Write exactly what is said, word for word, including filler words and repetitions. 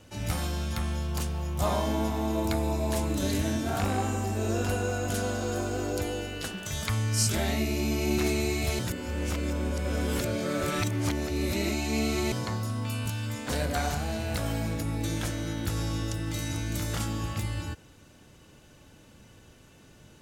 Only another strange that I